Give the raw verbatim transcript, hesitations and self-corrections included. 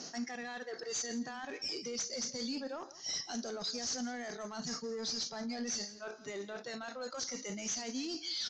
a encargar de presentar este libro, Antología Sonora de Romances Judíos Españoles del norte de Marruecos, que tenéis allí.